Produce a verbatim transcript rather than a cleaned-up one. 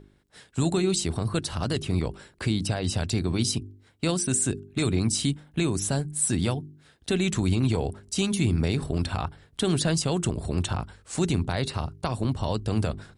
如果有喜欢喝茶的听友，可以加一下这个微信一四四六零七六三四一，这里主营有金骏梅红茶、正山小种红茶、福鼎白茶、大红袍等等